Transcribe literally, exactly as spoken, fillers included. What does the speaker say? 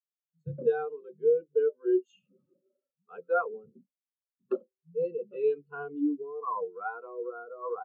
sit down with a good beverage, like that one, any damn time you want. All right, all right, all right.